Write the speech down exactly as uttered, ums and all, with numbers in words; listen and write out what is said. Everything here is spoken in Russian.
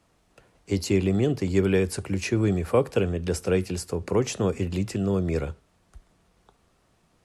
Эти элементы являются ключевыми факторами для строительства прочного и длительного мира.